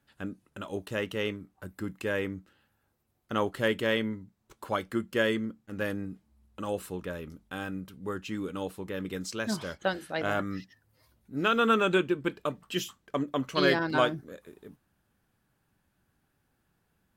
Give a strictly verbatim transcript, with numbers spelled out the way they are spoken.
an, an okay game, a good game, an okay game, quite good game, and then an awful game. And we're due an awful game against Leicester. Oh, don't say um, that. No, no, no, no, no, but I'm just, I'm, I'm trying yeah, to, like,